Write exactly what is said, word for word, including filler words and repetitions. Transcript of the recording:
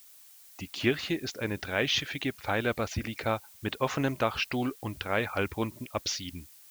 Die Kirche ist eine dreischiffige Pfeilerbasilika mit offenem Dachstuhl und drei halbrunden Apsiden.